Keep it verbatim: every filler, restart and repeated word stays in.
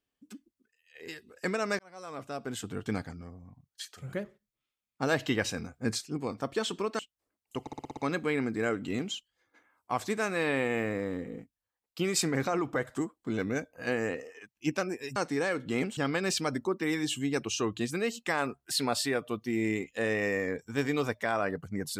εμένα με έκανα καλά με αυτά περισσότερο. Τι να κάνω. Okay. Αλλά έχει και για σένα. Έτσι. Λοιπόν, θα πιάσω πρώτα το κονέ που έγινε με τη Riot Games. Αυτή ήταν ε, κίνηση μεγάλου παίκτου που λέμε. Ε, ήταν, ήταν τη Riot Games. Για μένα η σημαντικότερη είδηση σου βγει για το showcase. Δεν έχει καν σημασία το ότι ε, δεν δίνω δεκάρα για παιχνίδια της